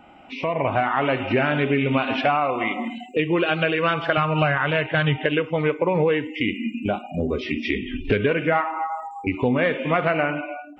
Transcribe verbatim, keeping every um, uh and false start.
صرها على الجانب المأساوي. يقول أن الإمام سلام الله عليه كان يكلفهم يقرون هو يبكي، لا مو بس يبكي. ترجع الكويت مثلا